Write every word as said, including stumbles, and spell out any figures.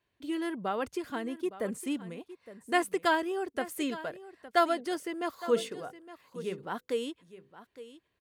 Modular باورچی خانے کی تنصیب میں دستکاری اور تفصیل پر توجہ سے میں خوش ہوا۔ یہ واقعی